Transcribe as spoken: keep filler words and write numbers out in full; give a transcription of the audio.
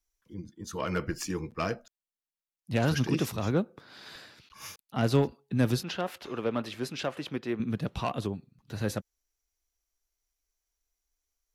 in, in so einer Beziehung bleibt? Ja, das ist eine gute Frage. Also in der Wissenschaft oder wenn man sich wissenschaftlich mit dem, mit der Paar, also das heißt